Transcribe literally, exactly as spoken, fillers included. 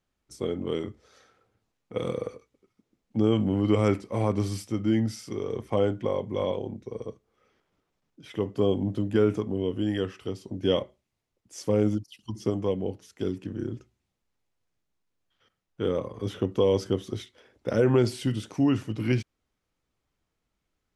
sein, weil äh, ne, man würde halt, ah, das ist der Dings, äh, Feind, bla bla. Und äh, ich glaube, da mit dem Geld hat man mal weniger Stress. Und ja, zweiundsiebzig Prozent haben auch das Geld gewählt. Ja, also ich glaube, da gab es echt. Der Iron Man Suit ist cool, ich würde richtig